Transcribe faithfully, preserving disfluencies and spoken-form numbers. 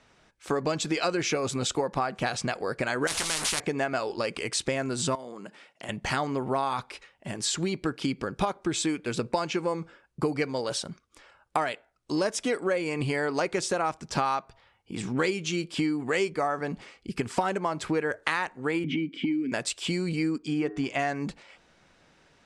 for a bunch of the other shows on the Score Podcast Network, and I recommend checking them out, like Expand the Zone and Pound the Rock and Sweeper Keeper and Puck Pursuit. There's a bunch of them. Go give them a listen. All right, let's get Ray in here. Like I said off the top, he's Ray G Q, Ray Garvin. You can find him on Twitter at Ray G Q, and that's Q U E at the end.